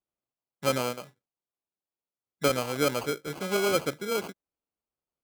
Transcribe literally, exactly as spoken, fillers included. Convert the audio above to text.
Bueno, bueno. Bueno, digamos, es un juego de acertijos